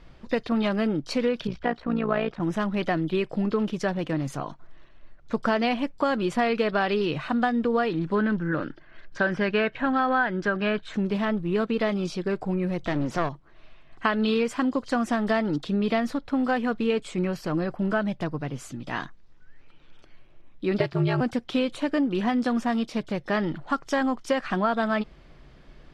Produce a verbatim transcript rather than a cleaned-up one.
대통령은 칠 일 기시다 총리와의 정상회담 뒤 공동 기자회견에서 북한의 핵과 미사일 개발이 한반도와 일본은 물론 전 세계 평화와 안정에 중대한 위협이란 인식을 공유했다면서 한미일 삼국 정상 간 긴밀한 소통과 협의의 중요성을 공감했다고 말했습니다. 윤 대통령은 특히 최근 미한 정상이 채택한 확장 억제 강화 방안이